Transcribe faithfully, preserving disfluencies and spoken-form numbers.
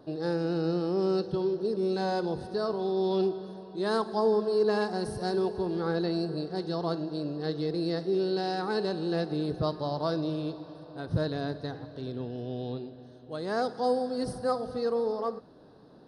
إن أنتم إلا مفترون يا قوم لا أسألكم عليه أجرا إن أجري إلا على الذي فطرني أفلا تعقلون ويا قوم استغفروا ربكم